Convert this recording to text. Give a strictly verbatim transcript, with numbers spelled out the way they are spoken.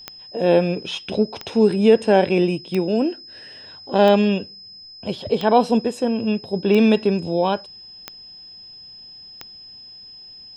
ähm, strukturierter Religion. Ähm, ich ich habe auch so ein bisschen ein Problem mit dem Wort